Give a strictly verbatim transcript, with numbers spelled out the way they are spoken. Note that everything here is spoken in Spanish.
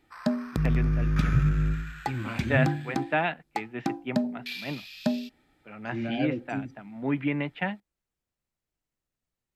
salió en tal tiempo. Y te das cuenta que es de ese tiempo más o menos. Pero aún así claro, está, está muy bien hecha.